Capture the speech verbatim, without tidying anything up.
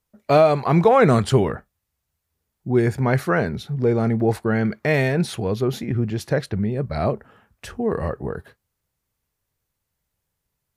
Um, I'm going on tour with my friends, Leilani Wolfgram and Swells O C, who just texted me about tour artwork.